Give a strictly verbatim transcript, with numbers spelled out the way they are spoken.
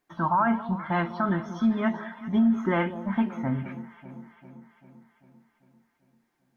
restaurant est une création de Signe Winslev Eriksen.